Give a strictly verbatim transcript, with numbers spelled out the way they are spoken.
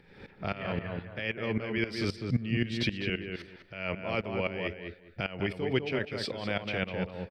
Um, yeah, yeah, yeah. And or maybe this is news to you. Um, either way, uh, we thought we'd check this on our channel.